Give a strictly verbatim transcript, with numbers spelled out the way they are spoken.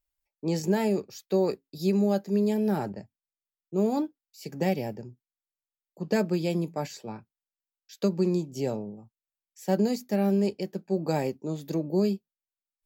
Не знаю, что ему от меня надо, но он всегда рядом. Куда бы я ни пошла, что бы ни делала. С одной стороны, это пугает, но с другой